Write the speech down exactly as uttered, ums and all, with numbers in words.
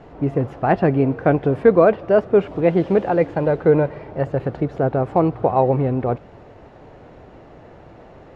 Wie es jetzt weitergehen könnte für Gold, das bespreche ich mit Alexander Köhne. Er ist der Vertriebsleiter von ProAurum hier in Deutschland.